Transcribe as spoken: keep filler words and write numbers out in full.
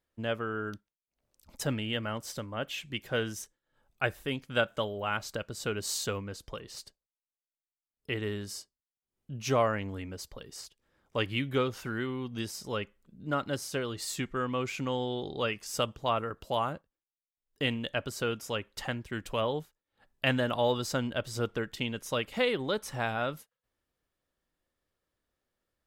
never, to me, amounts to much, because I think that the last episode is so misplaced. It is jarringly misplaced. Like, you go through this, like, not necessarily super emotional, like, subplot or plot in episodes, like, ten through twelve, and then all of a sudden, episode thirteen, it's like, hey, let's have